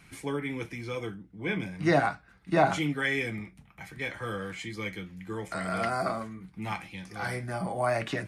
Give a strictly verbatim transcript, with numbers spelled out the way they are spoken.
flirting with these other women. Yeah, yeah. Jean Grey and I forget her. She's like a girlfriend. Um, of not him. Like, I know why I can't